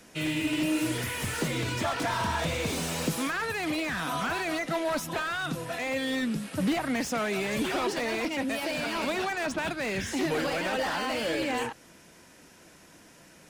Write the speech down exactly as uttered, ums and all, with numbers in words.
Madre mía, madre mía, ¿cómo está el viernes hoy en COPE? Muy buenas tardes. Muy buenas tardes.